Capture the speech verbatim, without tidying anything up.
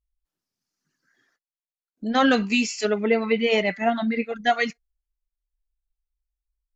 Non l'ho visto, lo volevo vedere, però non mi ricordavo il